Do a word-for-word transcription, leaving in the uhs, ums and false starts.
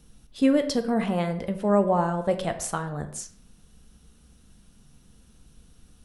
Hewitt took her hand, and for a while they kept silence.